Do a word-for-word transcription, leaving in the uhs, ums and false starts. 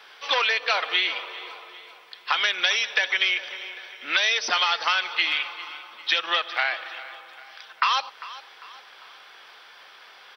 को लेकर भी हमें नई तकनीक, नए समाधान की जरूरत है। आप